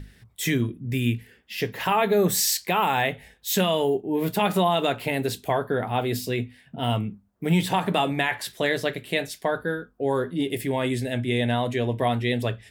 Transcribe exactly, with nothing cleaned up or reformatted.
to the Chicago Sky. So we've talked a lot about Candace Parker, obviously. Um, when you talk about max players like a Candace Parker, or if you want to use an N B A analogy, a LeBron James, like